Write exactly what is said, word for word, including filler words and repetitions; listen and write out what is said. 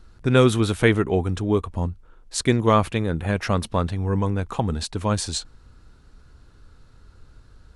The nose was a favorite organ to work upon. Skin grafting and hair transplanting were among their commonest devices.